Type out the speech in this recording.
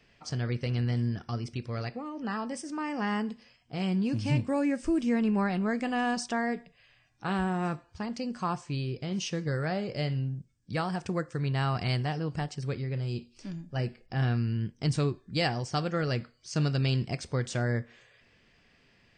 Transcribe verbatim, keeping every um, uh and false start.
and everything, and then all these people are like, well, now this is my land, and you can't grow your food here anymore, and we're gonna start uh, planting coffee and sugar, right? And y'all have to work for me now, and that little patch is what you're gonna eat. Mm-hmm. Like, um, and so, yeah, El Salvador, like, some of the main exports are